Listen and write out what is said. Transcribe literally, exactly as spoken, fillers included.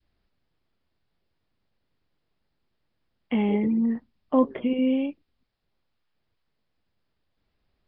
À, ok.